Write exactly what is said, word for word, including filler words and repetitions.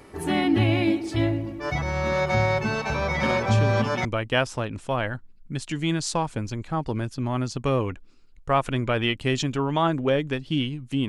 By gaslight and fire, Mister Venus softens and compliments him on his abode, profiting by the occasion to remind Weg that he, Venus,